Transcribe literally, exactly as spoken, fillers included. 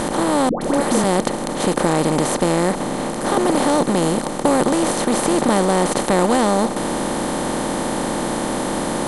"Ornette," she cried in despair, "come and help me, or at least receive my last farewell."